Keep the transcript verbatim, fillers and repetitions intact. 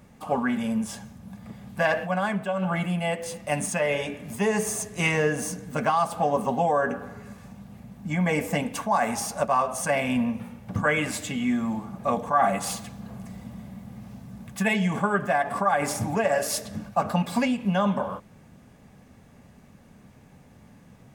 readings that when I'm done reading it and say, this is the gospel of the Lord, you may think twice about saying, praise to you, O Christ. Today you heard that Christ list a complete number